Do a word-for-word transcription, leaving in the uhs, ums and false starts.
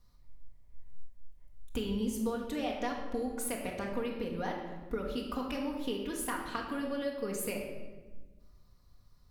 Tennis বলটোৱে এটা পোক চেপেটা কৰি পেলোৱাত প্ৰশিক্ষকে মোক সেইটো চাফা কৰিবলৈ কৈছে।